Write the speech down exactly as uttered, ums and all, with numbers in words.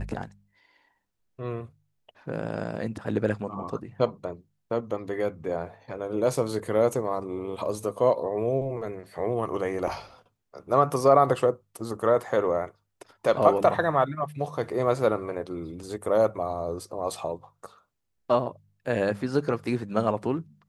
يعني. مم. فانت خلي بالك من النقطة اه دي. تبا، تبا بجد يعني. انا للاسف ذكرياتي مع الاصدقاء عموما عموما قليله، انما انت الظاهر عندك شويه ذكريات حلوه يعني. طب اه اكتر والله. حاجه معلمه في مخك ايه مثلا من الذكريات مع مع اصحابك؟ اه آه، في ذكرى بتيجي في دماغي على طول.